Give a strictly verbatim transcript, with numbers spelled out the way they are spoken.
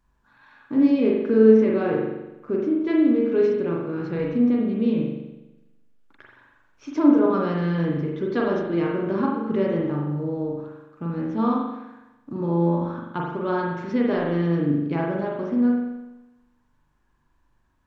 아니, 그 제가 그 팀장님이 그러시더라고요. 저희 팀장님이 시청 들어가면은 이제 쫓아가지고 야근도 하고 그래야 된다고 그러면서 뭐 앞으로 한 두세 달은 야근할 거 생각